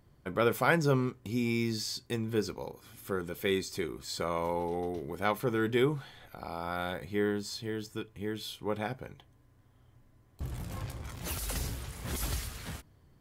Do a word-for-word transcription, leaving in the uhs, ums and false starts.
My brother finds him. He's invisible for the phase two. So without further ado, uh, here's here's the here's what happened.